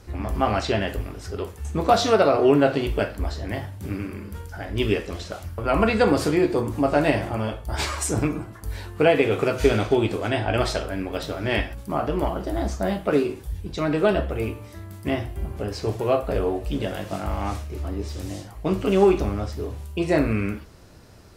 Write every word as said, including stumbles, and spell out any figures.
ま, まあ間違いないと思うんですけど、昔はだからオールナイトニッポンやってましたよね。うん。はい、に部やってました。あんまりでもそれ言うと、またね、あの、フライデーが食らったような講義とかね、ありましたからね、昔はね。まあでもあれじゃないですかね、やっぱり、一番でかいのはやっぱり、ね、やっぱり創価学会は大きいんじゃないかなっていう感じですよね。本当に多いと思いますよ。以前、